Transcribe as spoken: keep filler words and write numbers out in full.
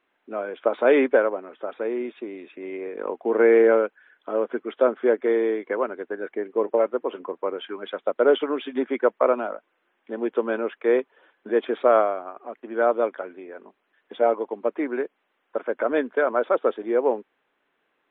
no estás ahí, pero bueno, estás ahí, si, si ocurre alguna circunstancia que, que, bueno, que tienes que incorporarte, pues incorporas y xa está. Pero eso non significa para nada, ni moito menos que deches a actividade da alcaldía, non? Esa é algo compatible perfectamente, además hasta sería bon